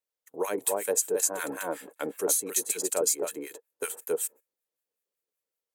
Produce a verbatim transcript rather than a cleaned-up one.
right Fester's hand, and proceeded to study it. The, the